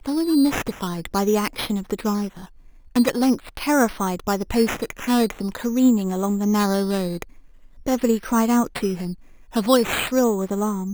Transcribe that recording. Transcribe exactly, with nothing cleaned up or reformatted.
thoroughly mystified by the action of the driver, and at length terrified by the post that carried them careening along the narrow road, Beverly cried out to him, her voice shrill with alarm.